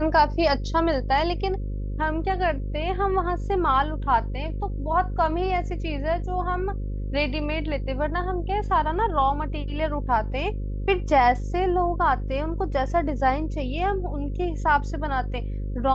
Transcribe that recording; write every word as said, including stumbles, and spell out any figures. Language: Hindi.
काफी अच्छा मिलता है, लेकिन हम क्या करते हैं, हम वहां से माल उठाते हैं तो बहुत कम ही ऐसी चीज है जो हम रेडीमेड लेते हैं, वरना हम क्या है, सारा ना रॉ मटेरियल उठाते हैं। फिर जैसे लोग आते हैं उनको जैसा डिजाइन चाहिए हम उनके हिसाब से बनाते हैं। रॉ